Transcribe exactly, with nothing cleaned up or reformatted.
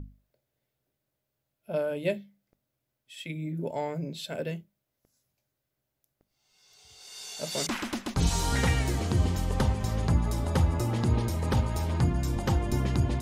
Uh, yeah. See you on Saturday. Have fun.